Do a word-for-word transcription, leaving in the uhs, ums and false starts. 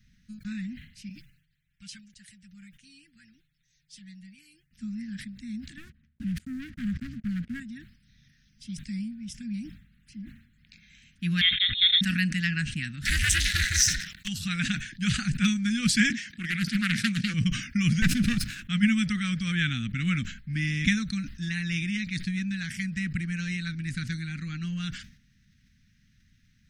Ay, sí. Pasa mucha gente por aquí, bueno, se vende bien, todo bien, la gente entra, para fútbol, para todo, para la playa. Sí, estoy, estoy bien, sí. Y bueno, Torrente el agraciado. Ojalá, yo hasta donde yo sé, porque no estoy manejando los, los décimos, a mí no me ha tocado todavía nada, pero bueno, me quedo con la alegría que estoy viendo en la gente, primero ahí en la administración en la Rúa Nova.